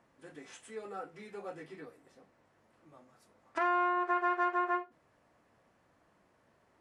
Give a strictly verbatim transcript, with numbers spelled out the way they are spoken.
だって必要なリードができればいいんでしょ。まあまあそう。